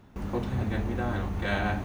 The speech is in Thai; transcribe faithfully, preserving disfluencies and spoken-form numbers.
เขาแทนกันไม่ได้หรอกแก